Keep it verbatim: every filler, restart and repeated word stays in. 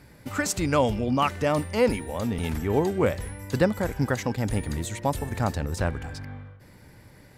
Kristi Noem will knock down anyone in your way. The Democratic Congressional Campaign Committee is responsible for the content of this advertising.